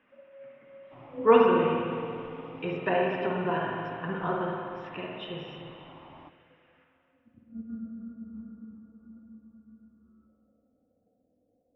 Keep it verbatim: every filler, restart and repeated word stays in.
Rosalie is based on that and other sketches.